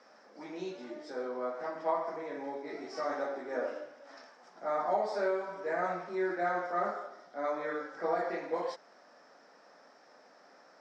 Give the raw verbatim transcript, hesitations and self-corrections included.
We need you, so uh, come talk to me and we'll get you signed up together. Uh, also, down here, down front, uh, we are collecting books.